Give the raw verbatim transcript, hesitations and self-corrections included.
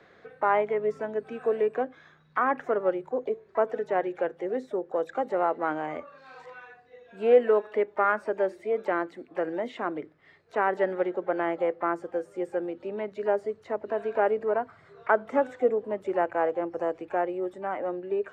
पाए गए विसंगति को लेकर आठ फरवरी को एक पत्र जारी करते हुए शो कॉज का जवाब मांगा है। ये लोग थे पाँच सदस्यीय जांच दल में शामिल। चार जनवरी को बनाए गए पाँच सदस्यीय समिति में जिला शिक्षा पदाधिकारी द्वारा अध्यक्ष के रूप में जिला कार्यक्रम पदाधिकारी योजना एवं लेखा